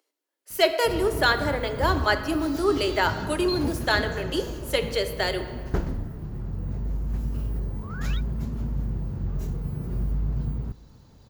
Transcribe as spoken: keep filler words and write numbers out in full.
సెట్టర్లు సాధారణంగా మధ్య ముందు లేదా కుడి ముందు స్థానం నుండి సెట్ చేస్తారు.